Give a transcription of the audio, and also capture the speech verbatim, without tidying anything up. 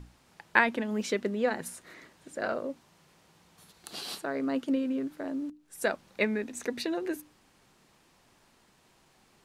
I can only ship in the U S. So, sorry my Canadian friends. So, in the description of this